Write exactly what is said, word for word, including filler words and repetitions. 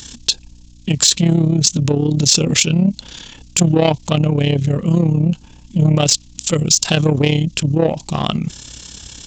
Excuse the bold assertion. To walk on a way of your own, you must first have a way to walk on.